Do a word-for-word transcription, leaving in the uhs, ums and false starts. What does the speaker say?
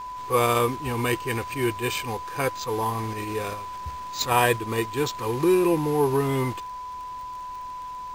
uh, you know, making a few additional cuts along the uh, side to make just a little more room